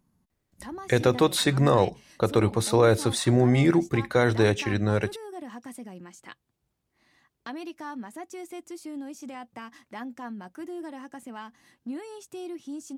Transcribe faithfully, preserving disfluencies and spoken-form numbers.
Это тот сигнал, который посылается всему миру при каждой очередной ратификации.